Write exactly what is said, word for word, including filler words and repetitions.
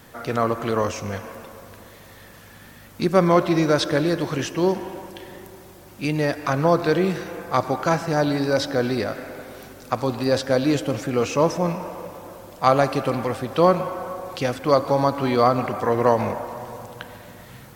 και να ολοκληρώσουμε. Είπαμε ότι η διδασκαλία του Χριστού είναι ανώτερη από κάθε άλλη διδασκαλία, από τις διδασκαλίες των φιλοσόφων αλλά και των προφητών και αυτού ακόμα του Ιωάννου του Προδρόμου.